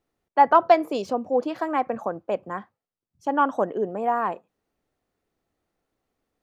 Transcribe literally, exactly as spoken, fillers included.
แต่ต้องเป็นสีชมพูที่ข้างในเป็นขนเป็ดนะ ฉันนอนขนอื่นไม่ได้